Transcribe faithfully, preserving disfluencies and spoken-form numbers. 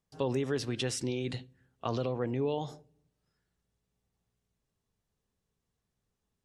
believers, we just need a little renewal.